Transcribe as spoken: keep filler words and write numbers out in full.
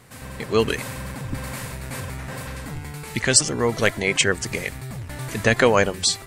It will be. Because of the roguelike nature of the game, the deco items